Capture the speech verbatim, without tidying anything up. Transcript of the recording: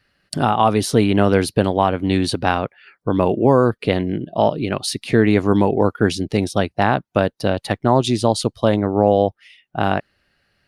Uh, obviously, you know, there's been a lot of news about remote work and all, you know, security of remote workers and things like that. But uh, technology is also playing a role uh,